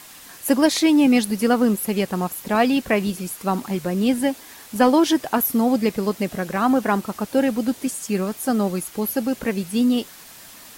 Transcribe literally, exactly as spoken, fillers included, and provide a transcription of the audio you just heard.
Соглашение между Деловым советом Австралии и правительством Альбанезе заложит основу для пилотной программы, в рамках которой будут тестироваться новые способы проведения